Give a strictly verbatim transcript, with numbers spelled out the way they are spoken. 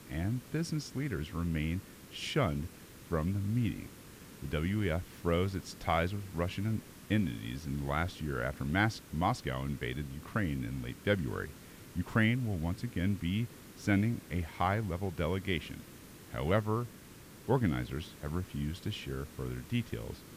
and business leaders remain shunned from the meeting. The W E F froze its ties with Russian entities in the last year after Mas- Moscow invaded Ukraine in late February. Ukraine will once again be sending a high-level delegation. However, organizers have refused to share further details